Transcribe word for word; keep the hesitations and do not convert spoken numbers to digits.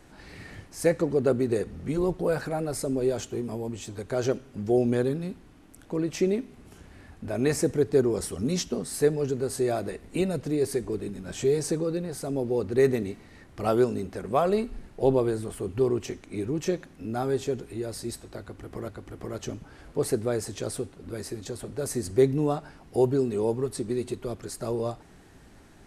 Секако да биде било која храна, само ја што имам обичај да кажам, во умерени количини, да не се претерува со ништо, се може да се јаде и на триесет години, на шеесет години, само во одредени правилни интервали, обавезно со доручек и ручек. Навечер јас исто така препорака препорачувам после дваесет часот, дваесет часот да се избегнува обилни оброци, бидејќи тоа представува